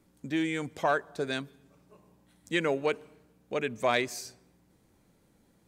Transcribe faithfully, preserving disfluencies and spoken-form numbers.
do you impart to them? You know, what, what advice